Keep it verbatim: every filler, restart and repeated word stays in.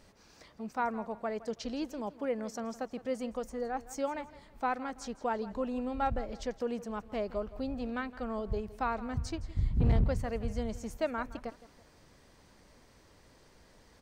Un farmaco quale tocilizumab, oppure non sono stati presi in considerazione farmaci quali golimumab e certolizumab pegol, quindi mancano dei farmaci in questa revisione sistematica.